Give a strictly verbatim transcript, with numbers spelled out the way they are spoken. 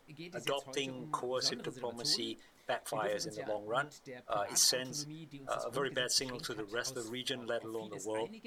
adopting coercive diplomacy backfires in the long run. Uh, it sends uh, a very bad signal to the rest of the region, let alone the world.